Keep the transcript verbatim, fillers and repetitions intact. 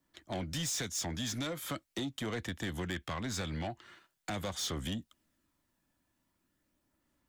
en dix-sept cent dix-neuf et qui aurait été volé par les Allemands à Varsovie